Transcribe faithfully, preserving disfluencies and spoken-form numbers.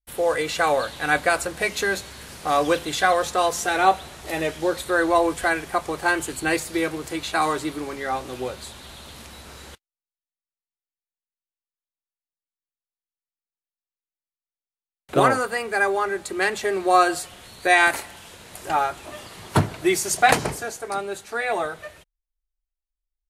for a shower. And I've got some pictures uh, with the shower stall set up, and it works very well. We've tried it a couple of times. It's nice to be able to take showers even when you're out in the woods. Go. One other thing that I wanted to mention was that uh, the suspension system on this trailer